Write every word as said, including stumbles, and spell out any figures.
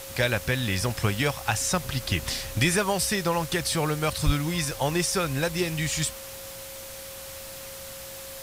Elle appelle les employeurs à s'impliquer. Des avancées dans l'enquête sur le meurtre de Louise en Essonne. L'A D N du suspect